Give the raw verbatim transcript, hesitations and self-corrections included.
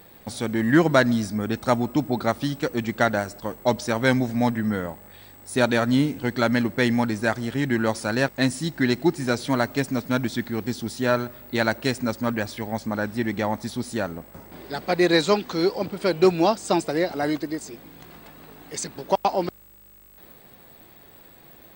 de l'urbanisme, des travaux topographiques et du cadastre observaient un mouvement d'humeur. Ces derniers réclamaient le paiement des arriérés de leur salaire ainsi que les cotisations à la Caisse nationale de sécurité sociale et à la Caisse nationale d'assurance maladie et de garantie sociale. Il n'y a pas de raison qu'on peut faire deux mois sans salaire à la U T D C. Et c'est pourquoi on